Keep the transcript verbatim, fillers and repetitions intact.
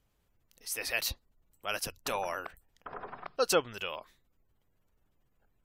Is this it? Well, it's a door. Let's open the door.